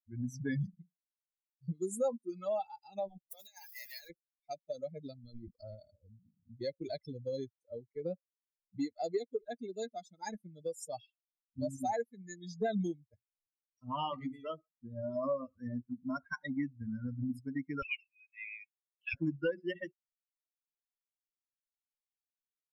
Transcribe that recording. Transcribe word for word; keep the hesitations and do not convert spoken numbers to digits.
بالنسبه لي. بالظبط، ان هو انا مقتنع يعني، عارف حتى الواحد لما بيبقى بياكل اكل دايت او كده بيبقى بياكل اكل دايت عشان عارف ان ده الصح، بس عارف ان مش ده الممتع. اه بالظبط، اه يعني انت معاك حق جدا. انا بالنسبه لي كده اكل الدايت ريحه